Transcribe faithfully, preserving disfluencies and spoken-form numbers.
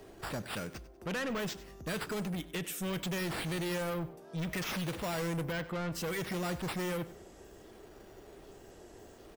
episode. But anyways, that's going to be it for today's video. You can see the fire in the background, so if you like this video,